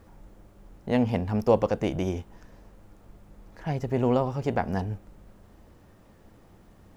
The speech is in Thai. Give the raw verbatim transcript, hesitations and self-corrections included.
ยังเห็นทำตัวปกติดีใครจะไปรู้แล้วว่าเขาคิดแบบนั้น